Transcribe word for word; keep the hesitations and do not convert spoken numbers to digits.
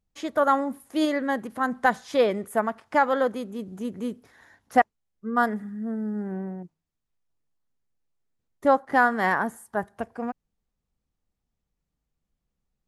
uscito da un film di fantascienza, ma che cavolo di, di, di, di- cioè, ma mm, tocca a me, aspetta, come